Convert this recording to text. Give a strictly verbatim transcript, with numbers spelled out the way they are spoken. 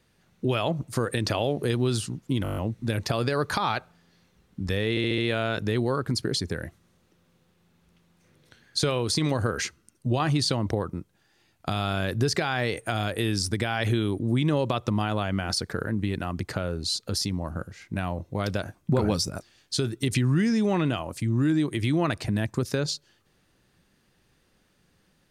Well, for Intel, it was, you know, until they were caught, they uh, they were a conspiracy theory. So Seymour Hersh, why he's so important. Uh, this guy uh, is the guy who we know about the My Lai massacre in Vietnam because of Seymour Hersh. Now, why that? What was that? So if you really want to know, if you really, if you want to connect with this,